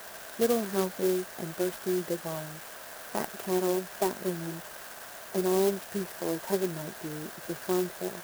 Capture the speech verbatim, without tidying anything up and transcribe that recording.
little houses and bursting bazaars, fat cattle, fat women, and all as peaceful as heaven might be if the storm failed.